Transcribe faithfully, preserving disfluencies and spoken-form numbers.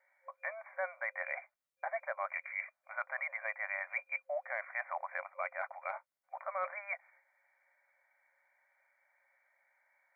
Une scène d'intérêt. Avec la banque Q, vous obtenez des intérêts élevés et aucun frais sur vos services bancaires courants. Autrement dit,